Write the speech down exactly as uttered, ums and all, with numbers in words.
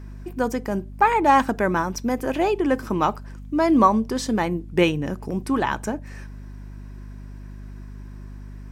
dat ik een paar dagen per maand met redelijk gemak mijn man tussen mijn benen kon toelaten,